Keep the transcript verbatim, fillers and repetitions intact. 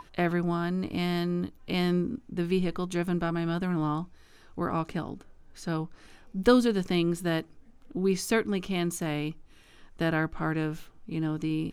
everyone in in the vehicle driven by my mother-in-law were all killed. So those are the things that we certainly can say that are part of, you know, the